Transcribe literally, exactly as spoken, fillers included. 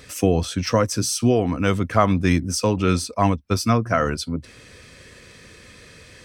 force who tried to swarm and overcome the, the soldiers' armored personnel carriers.